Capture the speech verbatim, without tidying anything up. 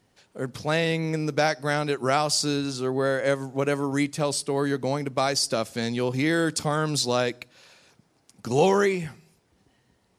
or playing in the background at Rouse's or wherever, whatever retail store you're going to buy stuff in, you'll hear terms like glory,